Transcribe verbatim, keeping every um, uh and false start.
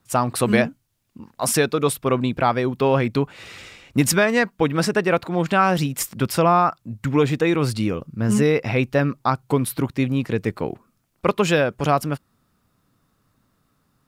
sám k sobě. Hmm. Asi je to dost podobný právě u toho hejtu. Nicméně pojďme se teď, Radku, možná říct docela důležitý rozdíl mezi hmm. hejtem a konstruktivní kritikou. Protože pořád jsme